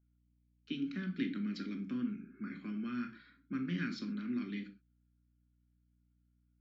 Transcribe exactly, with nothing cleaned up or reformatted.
กิ่งก้านปลิดออกมาจากลำต้นหมายความว่ามันไม่อาจส่งน้ำหล่อเลี้ยง